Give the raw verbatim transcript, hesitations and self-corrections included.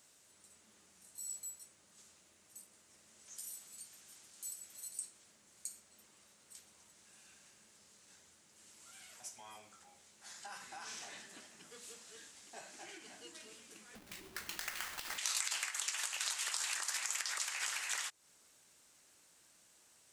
That's my uncle.